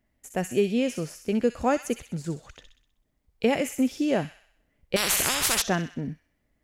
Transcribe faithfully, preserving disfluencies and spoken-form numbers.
dass ihr Jesus, den Gekreuzigten, sucht. Er ist nicht hier. Er ist auferstanden.